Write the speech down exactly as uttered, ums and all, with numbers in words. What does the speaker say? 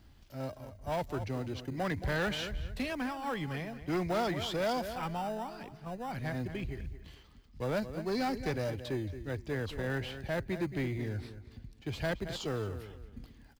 Uh, Alford joined us. Good morning, Parrish. Tim, how are you, man? Doing well. Yourself? I'm all right. All right. Happy and, to be here. Well, that, we like that attitude right there, Parrish. Happy to be here. Just happy to serve.